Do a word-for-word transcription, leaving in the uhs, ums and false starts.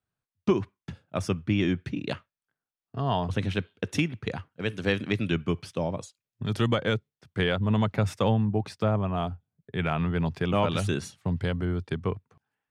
B U P, alltså B U P. Ja. Och sen kanske ett till P. Jag vet inte, jag vet inte hur B U P stavas. Jag tror bara ett P, men om man kastar om bokstäverna i den vid något tillfälle. Ja, precis. Från P B U till B U P.